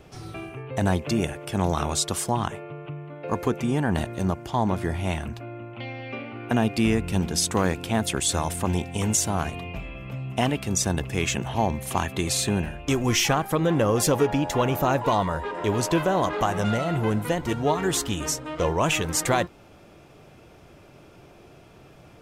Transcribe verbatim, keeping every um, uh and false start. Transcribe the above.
An idea can allow us to fly, or put the internet in the palm of your hand. An idea can destroy a cancer cell from the inside, and it can send a patient home five days sooner. It was shot from the nose of a B twenty-five bomber. It was developed by the man who invented water skis. The Russians tried